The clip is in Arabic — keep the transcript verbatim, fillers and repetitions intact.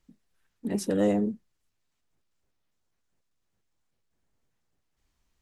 يا سلام.